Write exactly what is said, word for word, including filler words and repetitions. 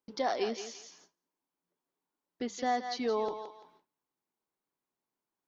Data is pistachio.